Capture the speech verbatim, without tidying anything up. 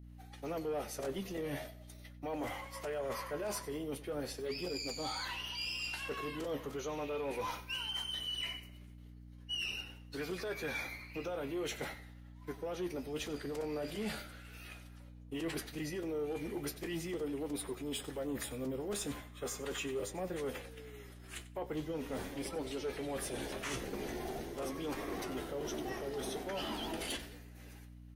Она была с родителями. Мама стояла с коляской и не успела среагировать на то, как ребенок побежал на дорогу. В результате удара девочка предположительно получила перелом ноги. Ее госпитализировали, госпитализировали в Обнинскую клиническую больницу номер восемь. Сейчас врачи ее осматривают. Папа ребенка не смог сдержать эмоции. Разбил легковушки боковое стекло.